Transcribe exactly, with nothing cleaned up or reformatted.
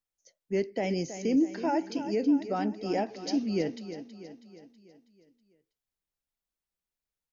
Wird deine SIM-Karte irgendwann deaktiviert?